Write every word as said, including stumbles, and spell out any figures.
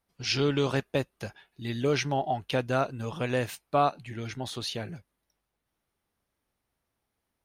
Je le répète, les logements en CADA ne relèvent pas du logement social.